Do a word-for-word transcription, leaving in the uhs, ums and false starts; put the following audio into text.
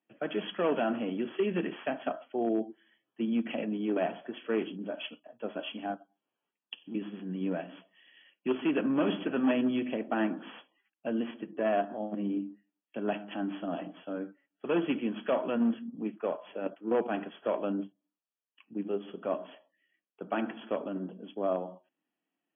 If I just scroll down here, you'll see that it's set up for the U K and the U S, because FreeAgent actually, does actually have users in the U S. You'll see that most of the main U K banks are listed there on the, the left-hand side. So for those of you in Scotland, we've got uh, the Royal Bank of Scotland. We've also got the Bank of Scotland as well.